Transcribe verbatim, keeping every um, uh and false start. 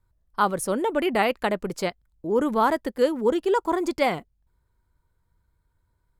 அவர் சொன்னபடி டயட் கடைபிடிச்சேன், ஒரு வாரத்துக்கு ஒரு கிலோ குறைஞ்சுட்டேன்.